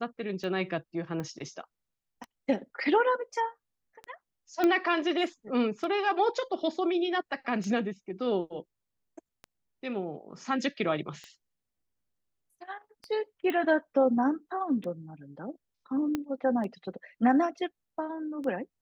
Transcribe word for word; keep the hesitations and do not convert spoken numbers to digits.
たってるんじゃないかっていう話でした。じゃあ黒ラブちゃんかな。そんな感じです。うん。それがもうちょっと細身になった感じなんですけど、でもさんじゅっキロあります。さんじゅっキロだと何パウンドになるんだ？パウンドじゃないとちょっとななじゅうパウンドぐらい